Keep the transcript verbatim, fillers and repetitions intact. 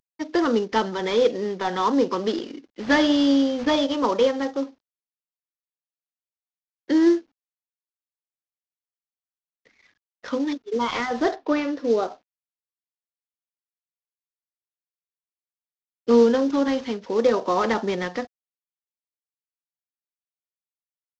Tức tức là mình cầm vào đấy vào nó mình còn bị dây dây cái màu đen ra cơ. Ừ. Không hề lạ, rất quen thuộc. Ừ, nông thôn hay thành phố đều có, đặc biệt là các